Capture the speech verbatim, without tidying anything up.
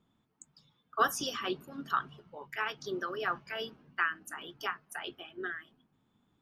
嗰次喺觀塘協和街見到有雞蛋仔格仔餅賣